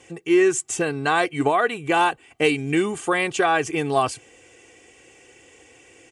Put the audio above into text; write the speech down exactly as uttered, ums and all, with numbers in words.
is tonight. You've already got a new franchise in Las Vegas.